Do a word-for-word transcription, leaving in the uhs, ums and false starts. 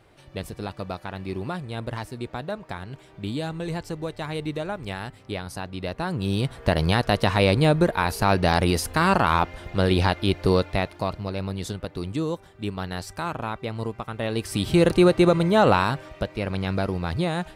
Dan setelah kebakaran di rumahnya berhasil dipadamkan, dia melihat sebuah cahaya di dalamnya yang saat didatangi, ternyata cahayanya berasal dari Scarab. Melihat itu, Ted Kord mulai menyusun petunjuk di mana Scarab yang merupakan relik sihir tiba-tiba menyala, petir menyambar rumahnya,